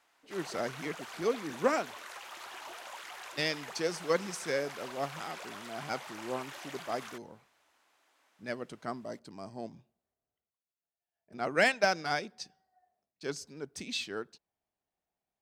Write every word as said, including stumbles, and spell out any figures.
Strangers are here to kill you. Run. And just what he said, what happened, I have to run through the back door, never to come back to my home. And I ran that night, just in a T-shirt,